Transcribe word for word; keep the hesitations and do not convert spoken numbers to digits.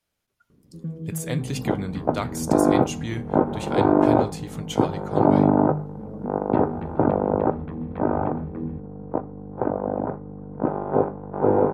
Letztendlich gewinnen die Ducks das Endspiel durch einen Penalty von Charlie Conway.